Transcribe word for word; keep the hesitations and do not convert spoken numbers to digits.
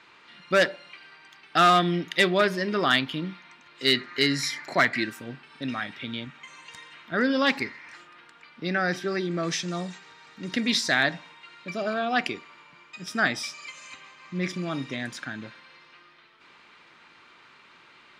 But um, it was in The Lion King. It is quite beautiful, in my opinion. I really like it. You know, it's really emotional. It can be sad. It's, I like it. It's nice. It makes me want to dance, kind of.